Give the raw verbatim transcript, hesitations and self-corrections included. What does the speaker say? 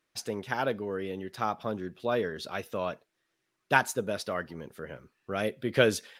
category in your top one hundred players, I thought that's the best argument for him, right? Because